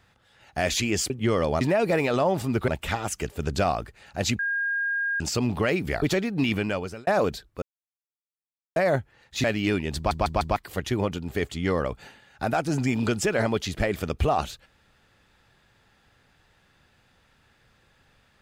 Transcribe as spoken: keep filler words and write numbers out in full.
Uh, she is euro. She's now getting a loan from the Crown, a casket for the dog, and she in some graveyard, which I didn't even know was allowed. But there, she had a union to buy back for two hundred fifty euro, and that doesn't even consider how much she's paid for the plot.